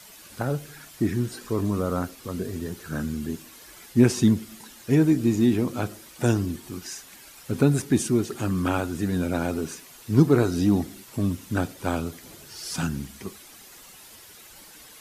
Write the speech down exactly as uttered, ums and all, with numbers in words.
Et je formulará quando ele é grande. E assim, eu desejo a tantos, a tantas pessoas amadas e veneradas no Brasil, um Natal santo.